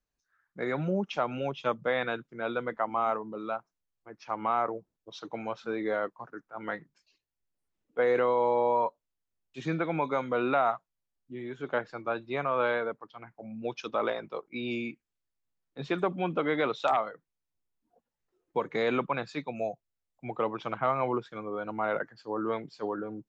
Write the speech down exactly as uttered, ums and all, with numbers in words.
Me dio mucha, mucha pena el final de Me Camaron, ¿verdad? Me chamaron, no sé cómo se diga correctamente. Pero yo siento como que en verdad Jujutsu Kaisen está lleno de, de personas con mucho talento y en cierto punto que, que lo sabe, porque él lo pone así como, como que los personajes van evolucionando de una manera que se vuelven, se vuelven